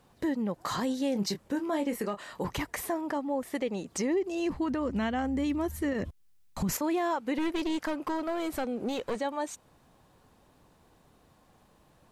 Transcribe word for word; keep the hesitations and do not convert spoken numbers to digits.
ぷんの開演じゅっぷんまえですが、お客さんがもうすでにじゅうにんほど並んでいます。細谷ブルーベリー観光農園さんにお邪魔して